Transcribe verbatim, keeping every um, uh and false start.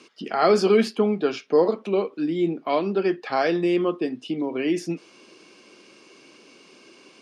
Die Ausrüstung der Sportler liehen andere Teilnehmer den Timoresen.